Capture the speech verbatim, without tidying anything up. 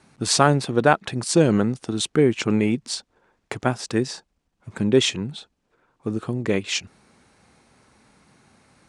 The science of adapting sermons to the spiritual needs, capacities, and conditions of the congregation.